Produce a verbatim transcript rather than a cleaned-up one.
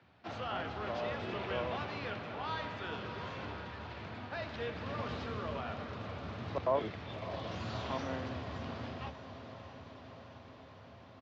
Side for a chance to win money and prizes. Hey kid, throw a churro at him. Coming.